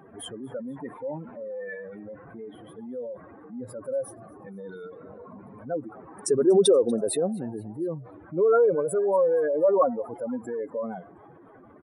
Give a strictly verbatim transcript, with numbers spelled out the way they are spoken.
absolutamente con eh, lo que sucedió días atrás en el náutico. ¿Se perdió mucha documentación en ese sentido? No la vemos, la estamos evaluando justamente con A N A C.